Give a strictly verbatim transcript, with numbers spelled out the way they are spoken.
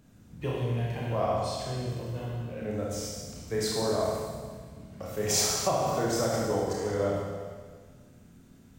building that kind of wow. strength of them. I mean, that's, they scored off a face off. Their second goal was clear up.